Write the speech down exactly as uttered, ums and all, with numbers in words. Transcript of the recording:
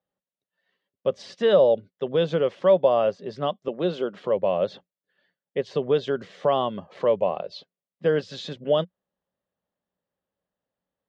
But still, the Wizard of Frobozz is not the Wizard Frobozz. It's the wizard from Frobozz. There is just one